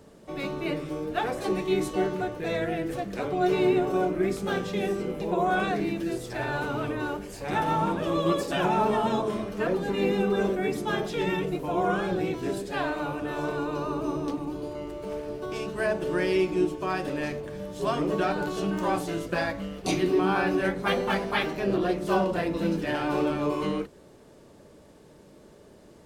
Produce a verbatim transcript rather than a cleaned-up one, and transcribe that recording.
Ducks in the geese were put there in a couple of you will grease my chin before I leave this town. Oh, town, town, a couple of you will grease my chin before I leave this town. Oh. He grabbed the gray goose by the neck, slung the ducks across his back. He didn't mind their quack, quack, quack, and the legs all dangling down. Oh.